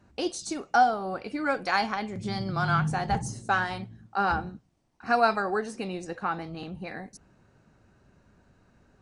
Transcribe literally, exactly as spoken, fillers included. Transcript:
H two O, if you wrote dihydrogen monoxide, that's fine. Um, however, we're just going to use the common name here.